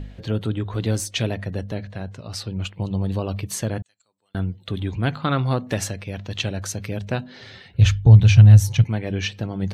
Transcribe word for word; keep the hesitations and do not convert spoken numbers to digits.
Tudjuk, hogy az cselekedetek, tehát az, hogy most mondom, hogy valakit szeretek, nem tudjuk meg, hanem ha teszek érte, cselekszek érte, és pontosan ez, csak megerősítem, amit